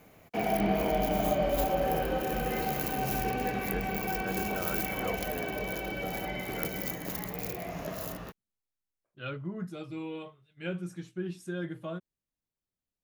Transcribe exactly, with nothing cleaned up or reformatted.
Ja gut, also mir hat das Gespräch sehr gefallen.